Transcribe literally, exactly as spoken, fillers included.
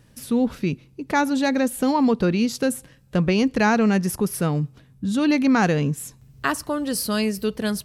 surf e casos de agressão a motoristas também entraram na discussão. Júlia Guimarães. As condições do transporte